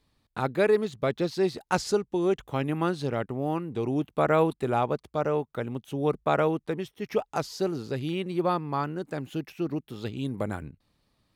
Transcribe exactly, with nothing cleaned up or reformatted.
اگر أمِس بَچس أسۍ اَصٕل پٲٹھۍ کھۄنہِ منٛز رَٹہون دروٗد پَرو تِلاوت پَرو کلمہٕ ژور پَرو تٔمِس تہِ چھُ اَصٕل ذہیٖن یِوان ماننہٕ تَمہِ سۭتۍ چھُ سُہ رُت ذہیٖن بَنان